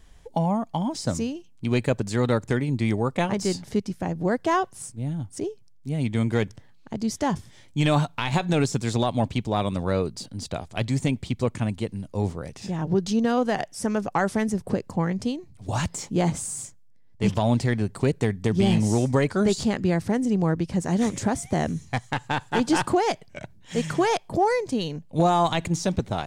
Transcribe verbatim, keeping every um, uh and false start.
are awesome. See? You wake up at zero dark thirty and do your workouts? I did fifty-five workouts. Yeah. See? Yeah, you're doing good. I do stuff. You know, I have noticed that there's a lot more people out on the roads and stuff. I do think people are kind of getting over it. Yeah. Well, do you know that some of our friends have quit quarantine? What? Yes. They, they voluntarily quit? They're they're yes. being rule breakers? They can't be our friends anymore because I don't trust them. They just quit. They quit quarantine. Well, I can sympathize.